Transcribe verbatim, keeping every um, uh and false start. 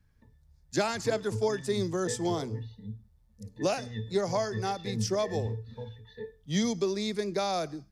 John chapter fourteen, verse one. Let your heart not be troubled. You believe in God,